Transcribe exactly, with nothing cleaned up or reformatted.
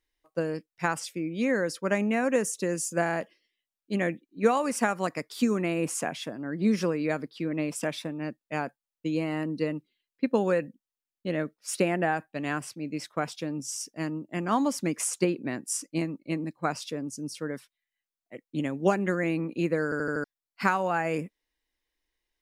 the past few years, what I noticed is that, you know, you always have like a Q and A session, or usually you have a Q and A session at, at the end, and people would, you know, stand up and ask me these questions and, and almost make statements in, in the questions and sort of, you know, wondering either how I